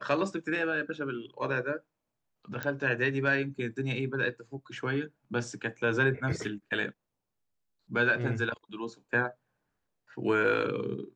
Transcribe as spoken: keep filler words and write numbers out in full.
خلصت ابتدائي بقى يا باشا بالوضع ده. دخلت اعدادي بقى، يمكن الدنيا ايه بدأت تفك شوية، بس كانت لا زالت نفس الكلام. بدأت امم انزل اخد دروس وبتاع، و